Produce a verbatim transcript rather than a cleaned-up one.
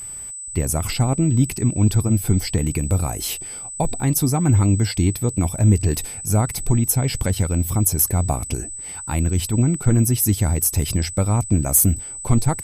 Der Sachschaden liegt im unteren fünfstelligen Bereich. Ob ein Zusammenhang besteht, wird noch ermittelt, sagt Polizeisprecherin Franziska Bartel. Einrichtungen können sich sicherheitstechnisch beraten lassen. Kontakt